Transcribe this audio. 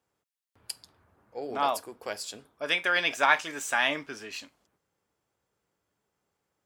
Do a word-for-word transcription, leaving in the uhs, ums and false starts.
Oh, no. That's a good question. I think they're in exactly the same position.